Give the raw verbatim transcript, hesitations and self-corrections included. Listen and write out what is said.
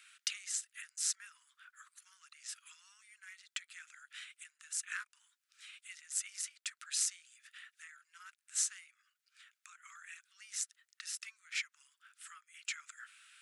taste, and smell are qualities all united together in this apple. It is easy to perceive they are not the same, but are at least distinguishable from each other.